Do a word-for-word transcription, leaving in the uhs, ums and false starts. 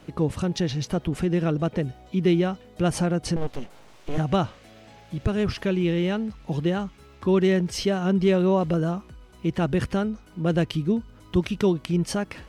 eko frantses estatu federal baten ideia plazaratzen dute. Ea ba, Ipar Euskal Herrian ordea koherentzia handiagoa bada eta bertan badakigu tokiko ekintzak